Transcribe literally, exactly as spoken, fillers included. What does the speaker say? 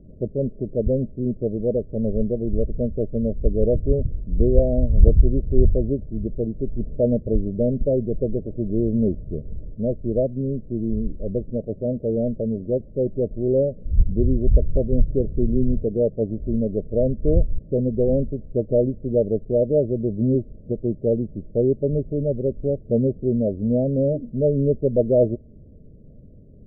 W początku kadencji po wyborach samorządowych dwa tysiące osiemnastego roku była w oczywistej opozycji do polityki pana prezydenta i do tego, co się dzieje w mieście. Nasi radni, czyli obecna posłanka Joanna Niedzielska i Piotr Ule, byli, że tak powiem, w pierwszej linii tego opozycyjnego frontu. Chcemy dołączyć do koalicji dla Wrocławia, żeby wnieść do tej koalicji swoje pomysły na Wrocław, pomysły na zmianę, no i nieco bagażu.